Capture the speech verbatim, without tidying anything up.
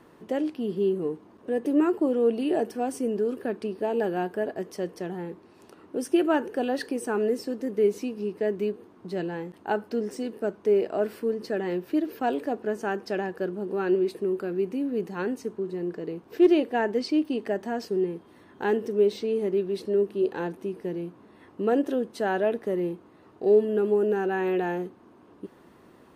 पीतल की ही हो। प्रतिमा को रोली अथवा सिंदूर का टीका लगाकर अक्षत चढ़ाएं। उसके बाद कलश के सामने शुद्ध देसी घी का दीप जलाएं। अब तुलसी पत्ते और फूल चढ़ाएं। फिर फल का प्रसाद चढ़ाकर भगवान विष्णु का विधि विधान से पूजन करें। फिर एकादशी की कथा सुनें। अंत में श्री हरि विष्णु की आरती करें। मंत्र उच्चारण करें। ओम नमो नारायणाय।